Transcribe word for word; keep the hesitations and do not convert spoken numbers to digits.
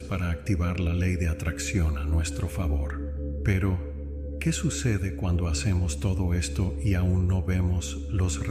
para activar la ley de atracción a nuestro favor. Pero, ¿qué sucede cuando hacemos todo esto y aún no vemos los resultados?